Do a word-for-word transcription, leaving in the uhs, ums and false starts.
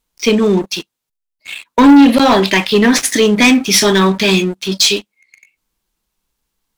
tenuti. Ogni volta che i nostri intenti sono autentici,